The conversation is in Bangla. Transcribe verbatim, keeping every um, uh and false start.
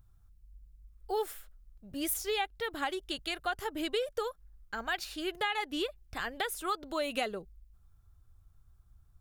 উফ্, বিশ্রী একটা ভারী কেকের কথা ভেবেই তো আমার শিরদাঁড়া দিয়ে ঠাণ্ডা স্রোত বয়ে গেল।